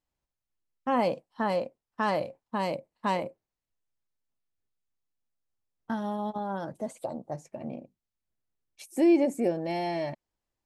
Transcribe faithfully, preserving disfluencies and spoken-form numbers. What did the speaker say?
はい、はい、はい、はい、はい。ああ、確かに確かに。きついですよね。